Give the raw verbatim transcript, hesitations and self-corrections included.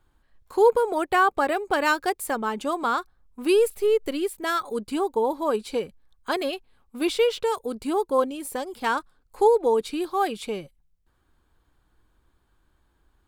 ખૂબ મોટા પરંપરાગત સમાજોમાં વીસથી ત્રીસના ઉદ્યોગો હોય છે અને વિશિષ્ટ ઉદ્યોગોની સંખ્યા ખૂબ ઓછી હોય છે.